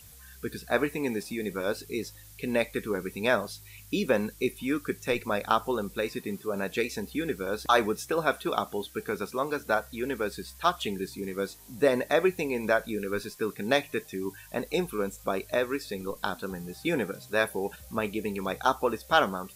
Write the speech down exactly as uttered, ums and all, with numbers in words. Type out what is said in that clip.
because everything in this universe is connected to everything else. Even if you could take my apple and place it into an adjacent universe, I would still have two apples, because as long as that universe is touching this universe, then everything in that universe is still connected to and influenced by every single atom in this universe. Therefore, my giving you my apple is paramount